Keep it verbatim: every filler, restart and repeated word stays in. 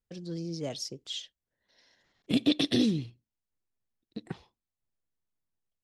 dos exércitos.